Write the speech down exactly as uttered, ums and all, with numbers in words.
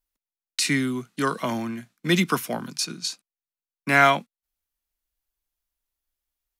to your own MIDI performances. Now,